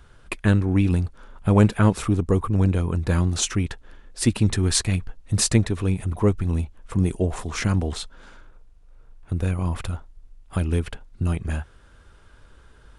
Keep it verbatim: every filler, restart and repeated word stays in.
And reeling, I went out through the broken window and down the street, seeking to escape, instinctively and gropingly, from the awful shambles. And thereafter I lived nightmare.